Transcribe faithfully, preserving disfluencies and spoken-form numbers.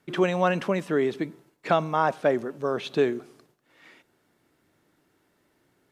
twenty-one and twenty-three has become my favorite verse too.